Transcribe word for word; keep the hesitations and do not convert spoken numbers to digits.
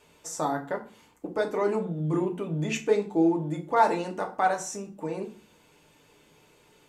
saca, o petróleo bruto despencou de quarenta para cinquenta